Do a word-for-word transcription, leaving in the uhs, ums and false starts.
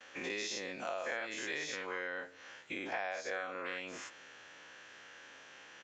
condition, uh, family tradition where you pass down the ring